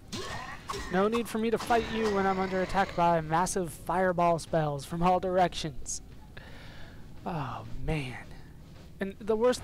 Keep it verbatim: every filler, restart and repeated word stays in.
No need for me to fight you when I'm under attack by massive fireball spells from all directions. Oh, man. And the worst